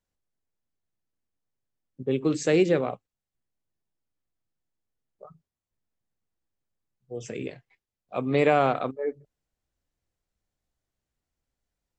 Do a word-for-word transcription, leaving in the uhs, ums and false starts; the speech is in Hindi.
बिल्कुल सही जवाब। वो सही है। अब मेरा अब मेरे